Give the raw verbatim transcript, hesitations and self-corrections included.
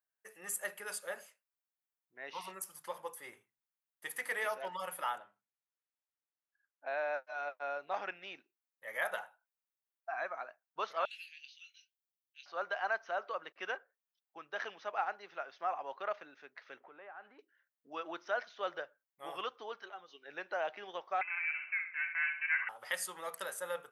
نسال كده سؤال ماشي. معظم الناس بتتلخبط فيه. تفتكر ايه اطول نهر في العالم؟ آه آه نهر النيل. يا جدع عيب على. بص اقول السؤال ده انا اتسالته قبل كده، كنت داخل مسابقه عندي في اسمها العباقره في في, في الكليه عندي، واتسالت السؤال ده وغلطت وقلت الامازون اللي انت اكيد متوقع. بحسه من اكتر الاسئله